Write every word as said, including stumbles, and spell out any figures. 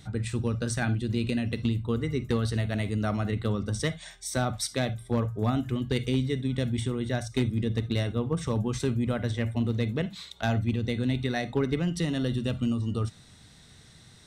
Update show করতেছে। আমি যদি এখানে একটা ক্লিক করে দিই দেখতে পাচ্ছেন এখানে কিন্তু আমাদেরকে বলতেছে সাবস্ক্রাইব ফর ওয়ান টুন। তো এই যে দুইটা বিষয় রয়েছে আজকে ভিডিওতে ক্লিয়ার করবো। সো অবশ্যই ভিডিওটা শেষ পর্যন্ত দেখবেন আর ভিডিওতে এখানে একটি লাইক করে দিবেন। চ্যানেলে যদি আপনি নতুন দর্শক